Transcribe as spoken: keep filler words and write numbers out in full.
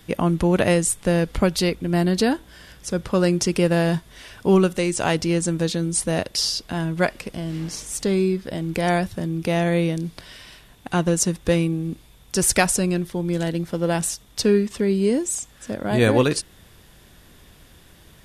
on board as the project manager, so pulling together all of these ideas and visions that uh, Rick and Steve and Gareth and Gary and others have been discussing and formulating for the last two, three years. Is that right? Yeah, Rick? Well, it's